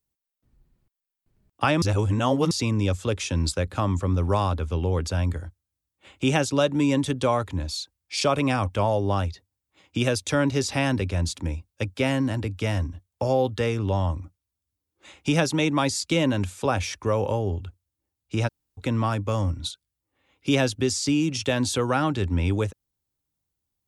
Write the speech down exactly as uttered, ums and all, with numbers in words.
I am who no one seen the afflictions that come from the rod of the Lord's anger. He has led me into darkness, shutting out all light. He has turned his hand against me, again and again, all day long. He has made my skin and flesh grow old. He has broken my bones. He has besieged and surrounded me with